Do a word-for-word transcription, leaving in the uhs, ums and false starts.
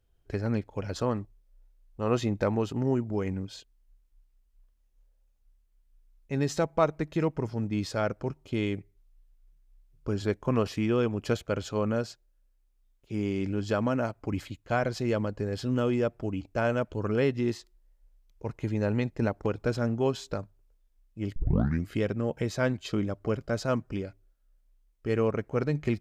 pesan el corazón, no nos sintamos muy buenos. En esta parte quiero profundizar porque pues he conocido de muchas personas que los llaman a purificarse y a mantenerse en una vida puritana por leyes, porque finalmente la puerta es angosta y el infierno es ancho y la puerta es amplia. Pero recuerden que el